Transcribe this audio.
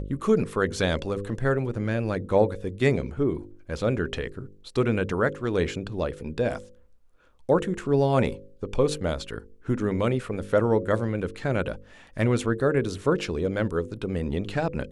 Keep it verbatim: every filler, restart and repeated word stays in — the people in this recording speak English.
You couldn't, for example, have compared him with a man like Golgotha Gingham who, as Undertaker, stood in a direct relation to life and death. Or to Trelawney, the postmaster, who drew money from the federal government of Canada and was regarded as virtually a member of the Dominion cabinet.